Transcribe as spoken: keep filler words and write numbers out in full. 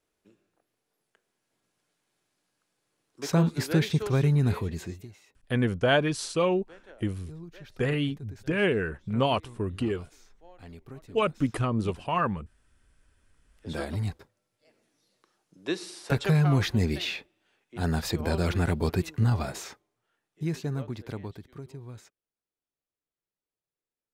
Сам источник творения находится здесь. And if that is so, if they dare not forgive, what becomes of Harmon? Да или нет? Такая мощная вещь, она всегда должна работать на вас. Если она будет работать против вас,